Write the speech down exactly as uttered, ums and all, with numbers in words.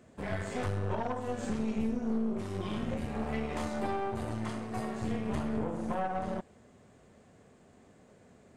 Oh, to see you profile.